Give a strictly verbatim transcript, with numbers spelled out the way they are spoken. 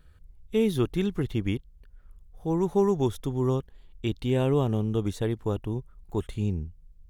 এই জটিল পৃথিৱীত সৰু সৰু বস্তুবোৰত এতিয়া আৰু আনন্দ বিচাৰি পোৱাটো কঠিন।